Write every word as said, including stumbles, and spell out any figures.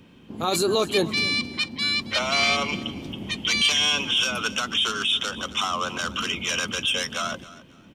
How's it looking? Um, the cans, uh, the ducks are starting to pile in there pretty good. I bet you I got